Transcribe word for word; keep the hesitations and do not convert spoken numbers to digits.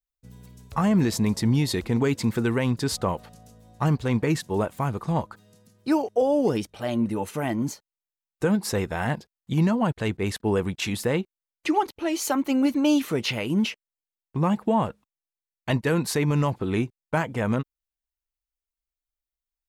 I am listening to music and waiting for the rain to stop. I'm playing baseball at five o'clock. You're always playing with your friends. Don't say that. You know I play baseball every Tuesday. Do you want to play something with me for a change? Like what? And don't say Monopoly, backgammon,